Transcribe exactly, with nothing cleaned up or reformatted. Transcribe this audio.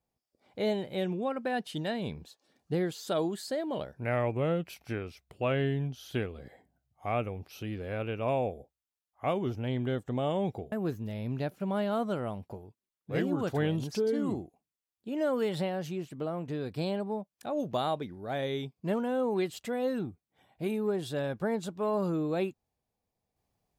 And and what about your names? They're so similar. Now that's just plain silly. I don't see that at all. I was named after my uncle. I was named after my other uncle. They, they were, were twins, twins too. too. You know this house used to belong to a cannibal? Oh, Bobby Ray. No, no, it's true. He was a principal who ate